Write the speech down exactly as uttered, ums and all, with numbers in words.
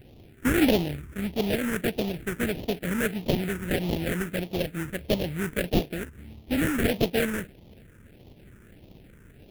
उनकी नई motor commercial इससे पहले भी कांग्रेस ने नीलामी करके अपनी सत्ता मजबूत कर पाते।